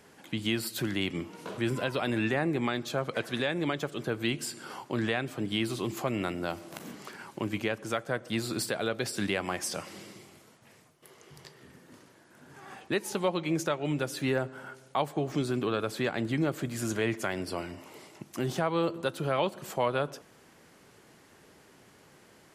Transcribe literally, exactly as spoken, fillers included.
wie Jesus zu leben. Wir sind also eine Lerngemeinschaft, als Lerngemeinschaft unterwegs und lernen von Jesus und voneinander. Und wie Gerd gesagt hat, Jesus ist der allerbeste Lehrmeister. Letzte Woche ging es darum, dass wir aufgerufen sind oder dass wir ein Jünger für diese Welt sein sollen. Und ich habe dazu herausgefordert,